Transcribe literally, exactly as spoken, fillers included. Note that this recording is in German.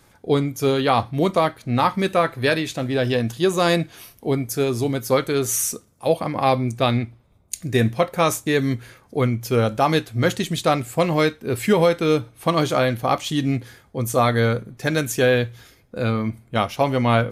Und äh, ja, Montagnachmittag werde ich dann wieder hier in Trier sein und äh, somit sollte es auch am Abend dann den Podcast geben. Und äh, damit möchte ich mich dann von heut, äh, für heute von euch allen verabschieden und sage tendenziell, äh, ja, schauen wir mal,